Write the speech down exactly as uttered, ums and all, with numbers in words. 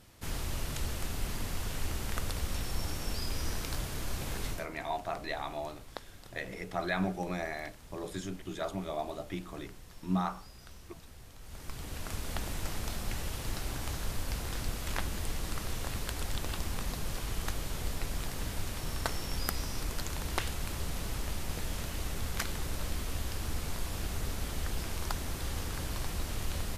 Ci fermiamo, parliamo e, e parliamo come con lo stesso entusiasmo che avevamo da piccoli, ma